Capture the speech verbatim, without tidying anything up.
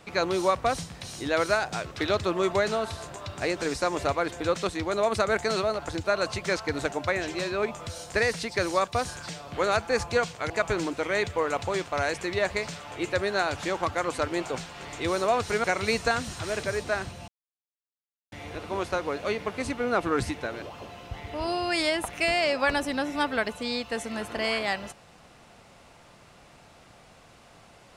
Muy guapas y la verdad, pilotos muy buenos. Ahí entrevistamos a varios pilotos y bueno, vamos a ver qué nos van a presentar las chicas que nos acompañan el día de hoy. Tres chicas guapas. Bueno, antes quiero a Capes Monterrey por el apoyo para este viaje y también al señor Juan Carlos Sarmiento. Y bueno, vamos primero a Carlita. A ver, Carlita, ¿cómo estás? Oye, ¿por qué siempre una florecita? A ver. Uy, es que, bueno, si no es una florecita, es una estrella, no sé.